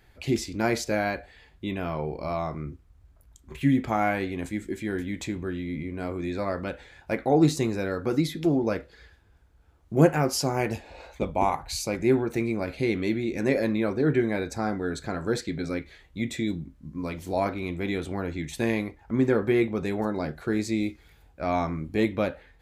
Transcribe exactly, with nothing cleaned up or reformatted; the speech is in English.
Casey Neistat, you know, um, PewDiePie, you know, if you if you're a YouTuber, you you know who these are, but like all these things that are, but these people like went outside the box. Like they were thinking like, hey, maybe, and they and you know they were doing it at a time where it's kind of risky because like YouTube, like vlogging and videos weren't a huge thing. I mean, they were big, but they weren't like crazy um, big. But